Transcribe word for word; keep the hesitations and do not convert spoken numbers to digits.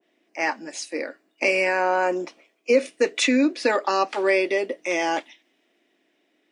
atmosphere. And if the tubes are operated at